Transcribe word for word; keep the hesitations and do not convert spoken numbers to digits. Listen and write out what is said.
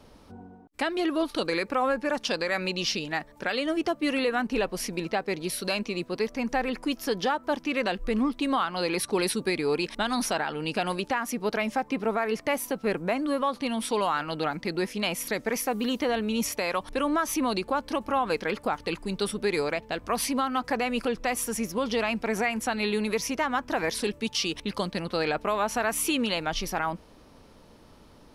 Cambia il volto delle prove per accedere a medicina. Tra le novità più rilevanti la possibilità per gli studenti di poter tentare il quiz già a partire dal penultimo anno delle scuole superiori. Ma non sarà l'unica novità, si potrà infatti provare il test per ben due volte in un solo anno durante due finestre prestabilite dal Ministero per un massimo di quattro prove tra il quarto e il quinto superiore. Dal prossimo anno accademico il test si svolgerà in presenza nelle università ma attraverso il P C. Il contenuto della prova sarà simile ma ci sarà un